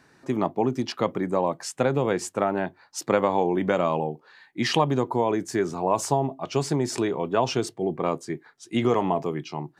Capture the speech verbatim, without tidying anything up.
Aktívna politička pridala k stredovej strane s prevahou liberálov. Išla by do koalície s Hlasom a čo si myslí o ďalšej spolupráci s Igorom Matovičom?